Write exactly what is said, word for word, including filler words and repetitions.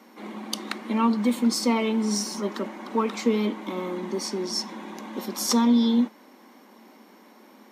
And all the different settings. This is like a portrait, and this is if it's sunny.